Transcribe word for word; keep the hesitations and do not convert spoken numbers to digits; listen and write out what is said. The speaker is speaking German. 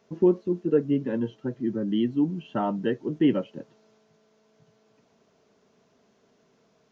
bevorzugte dagegen eine Strecke über Lesum, Scharmbeck und Beverstedt.